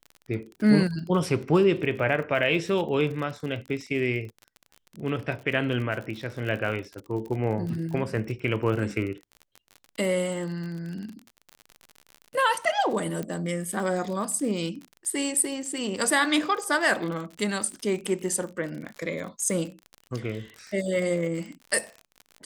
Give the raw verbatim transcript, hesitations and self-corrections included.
Te- ¿Uno, Mm, uno se puede preparar para eso o es más una especie de, uno está esperando el martillazo en la cabeza? ¿Cómo, cómo, cómo mm, sentís que lo podés recibir? em, no, estaría bueno también saberlo, sí. Sí, sí, sí. O sea, mejor saberlo que, nos, que, que te sorprenda, creo. Sí. Ok. Eh,